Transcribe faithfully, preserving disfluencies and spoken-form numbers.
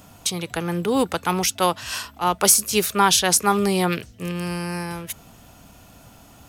Очень рекомендую, потому что, посетив наши основные